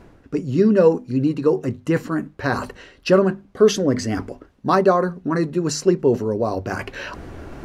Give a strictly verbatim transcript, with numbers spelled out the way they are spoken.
but you know you need to go a different path. Gentlemen, personal example. My daughter wanted to do a sleepover a while back.